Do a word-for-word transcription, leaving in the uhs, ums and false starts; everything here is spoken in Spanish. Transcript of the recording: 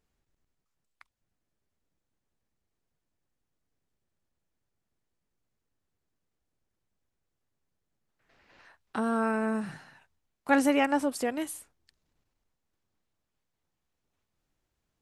Ah, ¿cuáles serían las opciones?